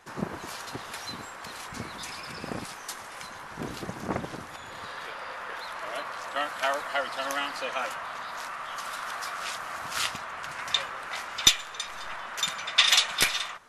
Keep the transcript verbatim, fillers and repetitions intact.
Turn, Harry, Harry, turn around and say hi.